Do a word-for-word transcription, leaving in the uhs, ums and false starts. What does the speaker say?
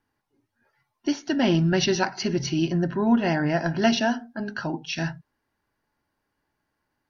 This domain measures activity in the broad area of leisure and culture.